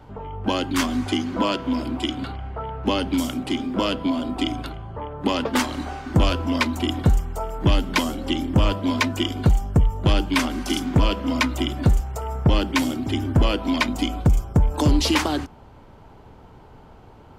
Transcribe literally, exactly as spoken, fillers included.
Bad man thing, bad man thing. Bad man thing, bad man thing. Bad man, bad man thing. Bad man thing, bad man thing. Bad man thing, bad man thing. Bad man thing, bad man thing. Come she bad.